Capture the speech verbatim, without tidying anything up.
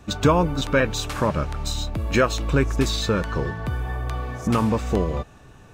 Dogs Beds products, just click this circle. Number four.